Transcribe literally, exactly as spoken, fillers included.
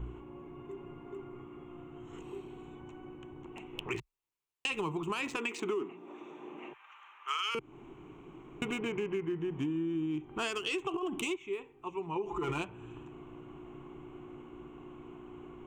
Kijk maar, volgens mij is daar niks te doen. Nou ja, er is nog wel een kistje, als we omhoog kunnen.